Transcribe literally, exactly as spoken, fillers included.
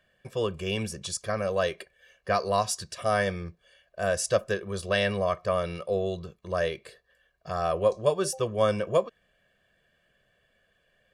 full of games that just kind of like got lost to time, uh, stuff that was landlocked on old, like, uh, what, what was the one, what